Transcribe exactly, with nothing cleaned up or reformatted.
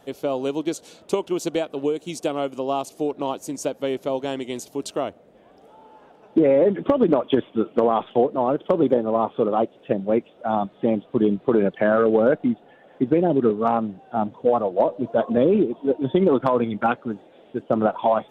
V F L level. Just talk to us about the work he's done over the last fortnight since that V F L game against Footscray. Yeah, probably not just the, the last fortnight. It's probably been the last sort of eight to ten weeks. Um, Sam's put in put in a power of work. He's he's been able to run um, quite a lot with that knee. It, the, the thing that was holding him back was just some of that high